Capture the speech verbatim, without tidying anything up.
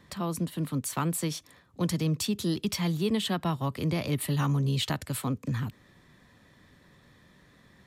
zweitausendfünfundzwanzig unter dem Titel Italienischer Barock in der Elbphilharmonie stattgefunden hat.